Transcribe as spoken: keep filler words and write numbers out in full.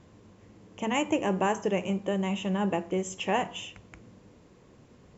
can I take a bus to the International Baptist Church